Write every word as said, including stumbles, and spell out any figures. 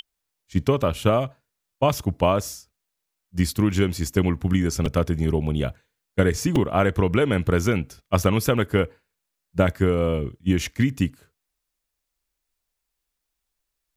Și tot așa, pas cu pas, distrugem sistemul public de sănătate din România, care, sigur, are probleme în prezent. Asta nu înseamnă că dacă ești critic